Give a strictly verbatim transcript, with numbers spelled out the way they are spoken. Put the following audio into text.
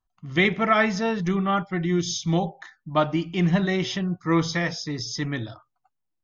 Vaporizers do not produce smoke, but the inhalation process is similar.